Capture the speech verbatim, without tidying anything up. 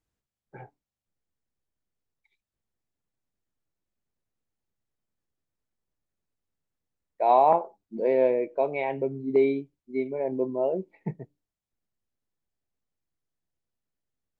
Có, ờ, có nghe album gi đi, gi đi mới ra album mới.